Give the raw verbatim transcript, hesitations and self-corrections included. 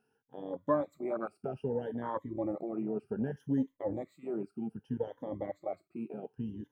Uh, but we have a special right now. If you want to order yours for next week or next year, it's schoolfortwo dot com backslash P L P. Use